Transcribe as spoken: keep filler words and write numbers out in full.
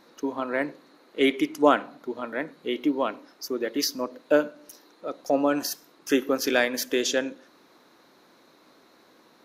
two hundred eighty-one, two hundred eighty-one. So that is not a, a common frequency line station